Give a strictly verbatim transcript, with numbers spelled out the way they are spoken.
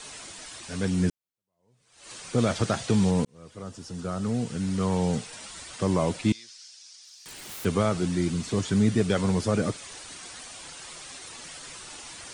عمل طلع فتح تمه فرانسيس نغانو انه طلعوا كيف الشباب اللي من السوشيال ميديا بيعملوا مصاري اكتر